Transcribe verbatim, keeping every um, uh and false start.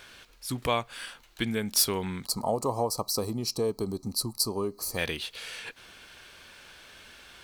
Super. Bin dann zum, zum Autohaus, hab's da hingestellt, bin mit dem Zug zurück, fertig.